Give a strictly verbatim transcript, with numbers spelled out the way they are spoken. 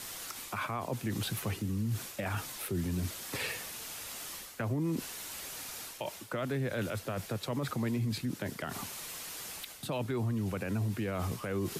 aha-oplevelse for hende er følgende. Da hun gør det her, altså da, da Thomas kommer ind i hendes liv dengang, så oplever hun jo, hvordan hun bliver revet